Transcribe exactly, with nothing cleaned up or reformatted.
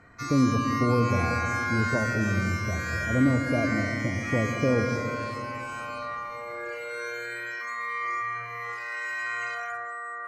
thing before that, he was also manufactured. I don't know if that makes sense. Like, so,